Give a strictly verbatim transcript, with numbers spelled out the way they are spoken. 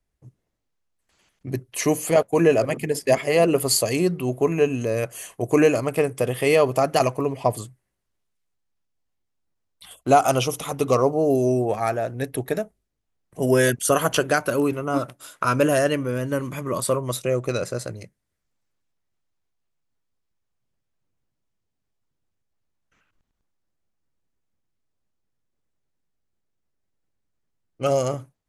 بتشوف فيها كل الأماكن السياحية اللي في الصعيد، وكل ال... وكل الأماكن التاريخية، وبتعدي على كل محافظة. لا، أنا شفت حد جربه على النت وكده، وبصراحة اتشجعت قوي إن أنا أعملها، يعني بما إن أنا بحب الآثار المصرية وكده أساسا يعني. اه. آه.